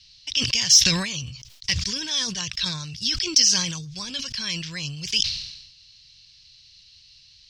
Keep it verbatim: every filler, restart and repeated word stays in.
Second guess the ring. At Blue Nile dot com, you can design a one-of-a-kind ring with the